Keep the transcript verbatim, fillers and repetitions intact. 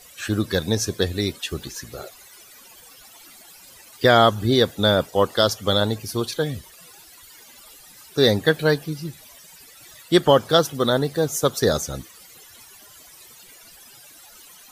شروع کرنے سے پہلے ایک چھوٹی سی بات، کیا آپ بھی اپنا پوڈ کاسٹ بنانے کی سوچ رہے ہیں؟ تو اینکر ٹرائی کیجیے۔ یہ پوڈ کاسٹ بنانے کا سب سے آسان